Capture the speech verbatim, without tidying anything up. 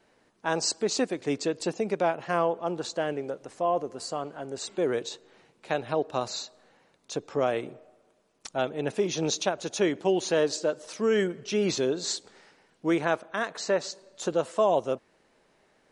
and specifically to, to think about how understanding that the Father, the Son, and the Spirit can help us to pray. Um, in Ephesians chapter two, Paul says that through Jesus we have access to the Father.